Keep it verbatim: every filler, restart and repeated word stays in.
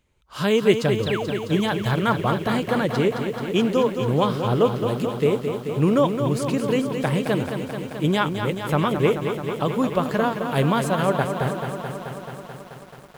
ᱦᱟᱭ ᱨᱮ ᱪᱟᱸᱫᱳ, ᱤᱧᱟᱹᱜ ᱫᱷᱟᱨᱚᱱᱟ ᱵᱟᱝ ᱛᱟᱦᱮᱸ ᱠᱟᱱᱟ ᱡᱮ ᱤᱧ ᱫᱚ ᱱᱚᱶᱟ ᱦᱟᱞᱚᱛ ᱞᱟᱹᱜᱤᱫ ᱛᱮ ᱱᱩᱱᱟᱹᱜ ᱢᱩᱥᱠᱤᱞ ᱨᱮᱧ ᱛᱟᱦᱮᱸ ᱠᱟᱱᱟ ᱾ ᱤᱧᱟᱹᱜ ᱢᱮᱫ ᱥᱟᱢᱟᱝ ᱨᱮ ᱟᱹᱜᱩᱭ ᱵᱟᱠᱷᱨᱟ ᱟᱭᱢᱟ ᱥᱟᱨᱦᱟᱣ ᱰᱟᱠᱛᱟᱨ ᱾